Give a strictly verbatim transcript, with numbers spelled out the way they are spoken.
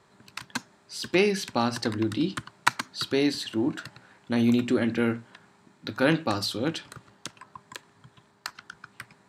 space passwd space root. Now you need to enter the current password.